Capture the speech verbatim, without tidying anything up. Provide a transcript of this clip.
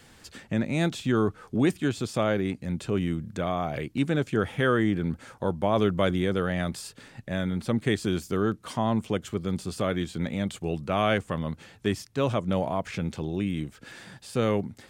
An ant, you're with your society until you die, even if you're harried and or bothered by the other ants. And in some cases, there are conflicts within societies and ants will die from them. They still have no option to leave. So